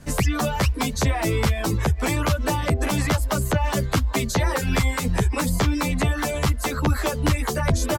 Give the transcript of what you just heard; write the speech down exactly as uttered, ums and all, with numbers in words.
Сила отмечаем, природа и друзья спасают от печали. Мы всю неделю этих выходных так ждали.